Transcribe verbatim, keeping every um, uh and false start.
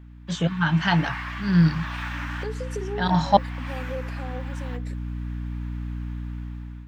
循环看的，嗯。但是其实然后。